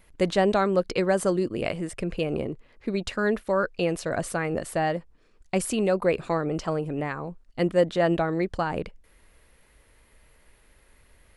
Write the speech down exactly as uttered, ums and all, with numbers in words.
The gendarme looked irresolutely at his companion, who returned for answer a sign that said, "I see no great harm in telling him now," and the gendarme replied,